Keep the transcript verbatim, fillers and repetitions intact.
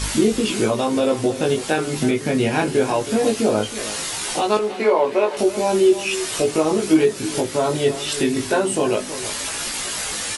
Yetişmiyor. Adamlara botanikten mekaniğe her bir halka öğretiyorlar. Adam diyor orada toprağını, yetiş, toprağını üretip, toprağını yetiştirdikten sonra